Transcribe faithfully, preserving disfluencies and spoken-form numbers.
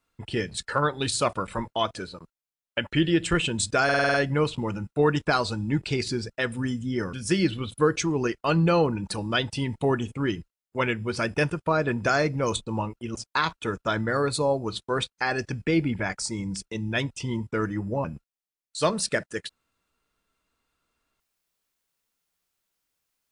kids currently suffer from autism, and pediatricians diagnose more than forty thousand new cases every year. The disease was virtually unknown until nineteen forty-three, when it was identified and diagnosed among adults after thimerosal was first added to baby vaccines in nineteen thirty-one. Some skeptics